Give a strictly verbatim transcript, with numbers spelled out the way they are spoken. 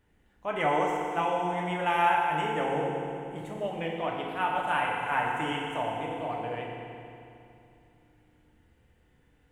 ก็เดี๋ยวเรายังมีเวลาอันนี้เดี๋ยวอีกชั่วโมงนึงก่อนกินข้าวก็ถ่ายถ่ายซีนสองนี้ก่อนเลย